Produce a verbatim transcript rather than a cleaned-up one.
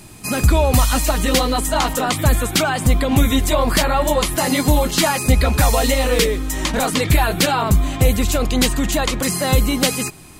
Знакомо, оставь дела на завтра. Останься с праздником, мы ведем хоровод. Стань его участником, кавалеры развлекают дам. Эй, девчонки, не скучайте, присоединяйтесь.